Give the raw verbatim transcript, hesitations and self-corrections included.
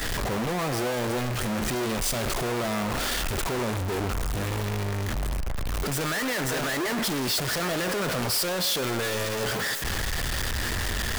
קולנוע, זה, זה מבחינתי עשה את כל, ה, את כל ההבדל. זה מעניין, זה מעניין כי שניכם העליתם את הנושא של